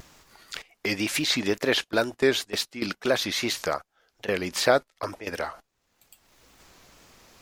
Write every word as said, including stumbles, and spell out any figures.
Edifici de tres plantes d'estil classicista, realitzat amb pedra.